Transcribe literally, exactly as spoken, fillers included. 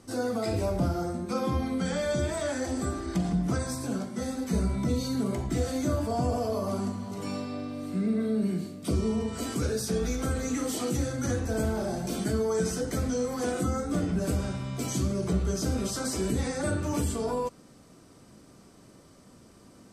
Se va llamándome, muéstrame el camino que yo voy. Mm, tú, tú eres el imán y yo soy el metal. Me voy acercando y voy armando el plan. Solo con pensarlo se acelera el pulso.